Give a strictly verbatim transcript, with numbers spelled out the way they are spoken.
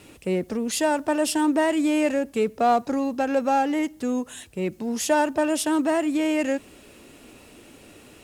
Qu'est Prouchard par la Chambarrière, qu'est pas Prou par le Val et tout, qu'est Prouchard par la Chambarrière.